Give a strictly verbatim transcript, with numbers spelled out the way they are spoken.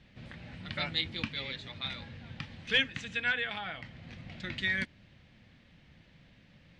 I've got Mayfield Village, Ohio. Cleveland, Cincinnati, Ohio. Turkey.